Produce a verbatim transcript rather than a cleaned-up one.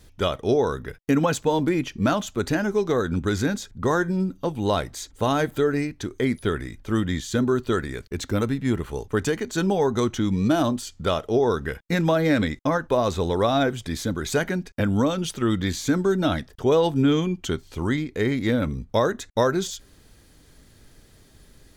Org. In West Palm Beach, Mounts Botanical Garden presents Garden of Lights, five thirty to eight thirty through December thirtieth. It's going to be beautiful. For tickets and more, go to mounts dot org. In Miami, Art Basel arrives December second and runs through December ninth, twelve noon to three a.m. Art, artists,